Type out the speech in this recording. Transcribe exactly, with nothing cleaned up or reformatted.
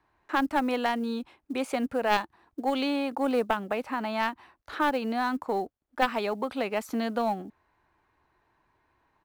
हान्था-मेलानि बेसेनफोरा गले-गले बांबाय थानाया थारैनो आंखौ गाहायाव बोख्लायगासिनो दं।